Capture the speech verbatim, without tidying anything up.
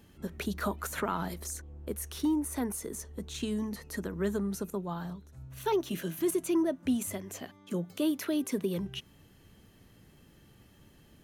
the peacock thrives, its keen senses attuned to the rhythms of the wild. Thank you for visiting the Bee Centre, your gateway to the enjoyment